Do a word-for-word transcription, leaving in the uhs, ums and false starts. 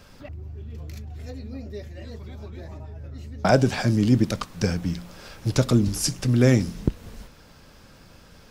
عدد حاملي بطاقة الذهبية انتقل من ستة ملايين